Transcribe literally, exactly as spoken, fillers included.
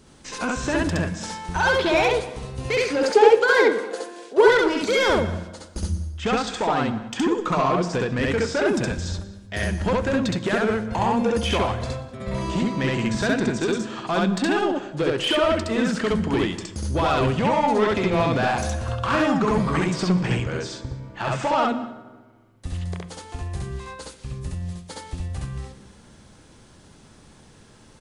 A sentence. Okay, this looks like fun. What do we do? Just find two cards that make a sentence and put them together on the chart. Keep making sentences until the chart is complete. While you're working on that, I'll go grade some papers. Have fun!